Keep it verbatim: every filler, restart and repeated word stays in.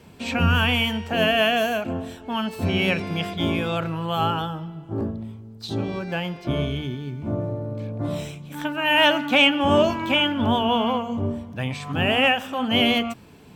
Scheint er und führt mich jahrelang zu dein Tier. Ich will kein Mal, kein Mal dein Schmeichel nicht